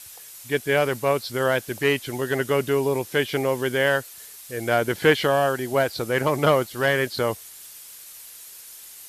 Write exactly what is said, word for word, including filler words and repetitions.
get the other boats. They're at the beach, and we're going to go do a little fishing over there. And uh, the fish are already wet, so they don't know it's raining. So